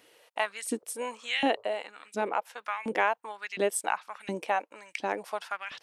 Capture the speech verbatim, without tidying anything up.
Äh, wir sitzen hier, äh, in unserem Apfelbaumgarten, wo wir die letzten acht Wochen in Kärnten in Klagenfurt verbracht